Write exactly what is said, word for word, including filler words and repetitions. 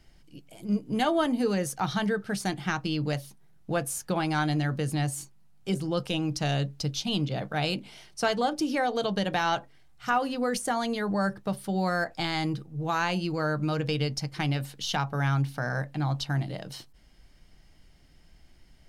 no one who is one hundred percent happy with what's going on in their business is looking to to change it, right? So I'd love to hear a little bit about how you were selling your work before and why you were motivated to kind of shop around for an alternative.